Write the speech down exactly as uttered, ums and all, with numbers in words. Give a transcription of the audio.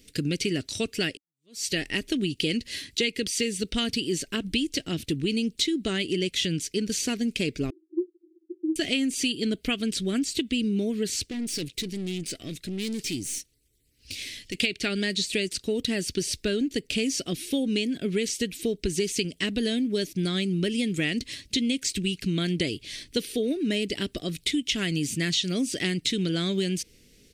Committee Lekgotla Worcester at the weekend. Jacobs says the party is upbeat after winning two by-elections in the Southern Cape. The A N C in the province wants to be more responsive to the needs of communities. The Cape Town Magistrates Court has postponed the case of four men arrested for possessing abalone worth nine million rand to next week Monday. The four, made up of two Chinese nationals and two Malawians,